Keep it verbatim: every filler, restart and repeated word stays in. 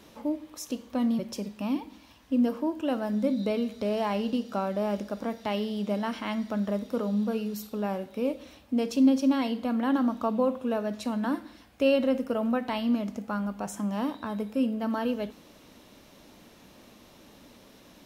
Hook stick பண்ணி வச்சுருக்கேன். இந்த ஹூக்கில் வந்து பெல்ட்டு, ஐடி கார்டு, அதுக்கப்புறம் டை இதெல்லாம் ஹேங் பண்ணுறதுக்கு ரொம்ப யூஸ்ஃபுல்லாக இருக்குது. இந்த சின்ன சின்ன ஐட்டம்லாம் நம்ம கபோர்ட்குள்ளே வச்சோன்னா தேடுறதுக்கு ரொம்ப டைம் எடுத்துப்பாங்க பசங்க. அதுக்கு இந்த மாதிரி வ